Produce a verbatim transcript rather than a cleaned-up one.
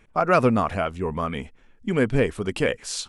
I'd rather not have your money. You may pay for the case."